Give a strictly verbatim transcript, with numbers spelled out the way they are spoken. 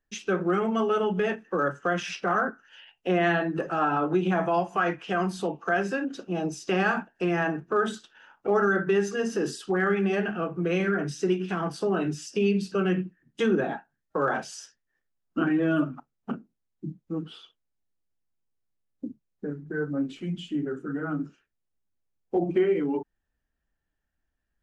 the room a little bit for a fresh start. And uh, we have all five council present and staff. And first order of business is swearing in of mayor and city council, and Steve's going to do that for us. I am. Uh, oops. There's my cheat sheet. I forgot. Okay, well.